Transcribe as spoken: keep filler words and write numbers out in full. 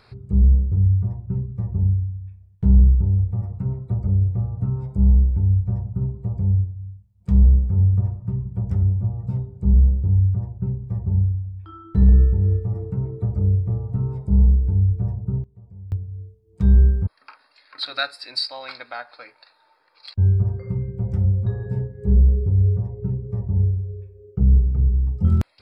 So that's installing the backplate.